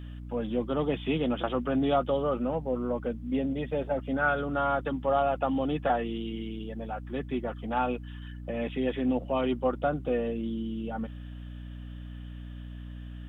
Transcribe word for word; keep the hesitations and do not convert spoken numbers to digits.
pues yo creo que sí, que nos ha sorprendido a todos, ¿no? Por lo que bien dices, al final una temporada tan bonita y en el Athletic al final eh, sigue siendo un jugador importante y a